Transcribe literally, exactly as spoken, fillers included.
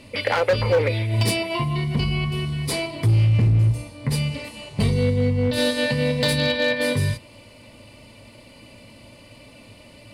Ist aber komisch.